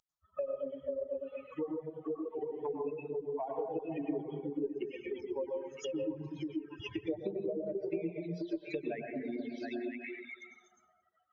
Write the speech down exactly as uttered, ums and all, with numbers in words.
If you are talking about the three D structure like like like